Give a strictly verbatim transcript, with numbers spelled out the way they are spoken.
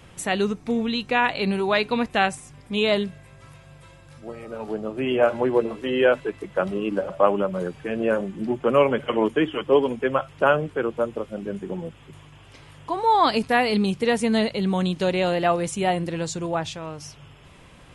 Salud Pública en Uruguay. ¿Cómo estás, Miguel? Bueno, buenos días, muy buenos días, este, Camila, Paula, María Eugenia, un gusto enorme estar con ustedes y sobre todo con un tema tan, pero tan trascendente como este. ¿Cómo está el Ministerio haciendo el monitoreo de la obesidad entre los uruguayos?